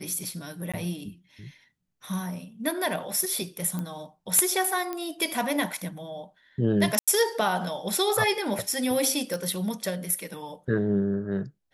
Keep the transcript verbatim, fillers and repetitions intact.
りしてしまうぐらい、はい。なんならお寿司ってその、お寿司屋さんに行って食べなくても、うん。なんかスーパーのお惣菜でも普通に美味しいって私思っちゃうんですけど、うん。